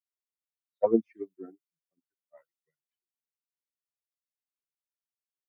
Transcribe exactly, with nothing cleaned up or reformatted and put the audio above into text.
Seven children and twenty-five grandchildren.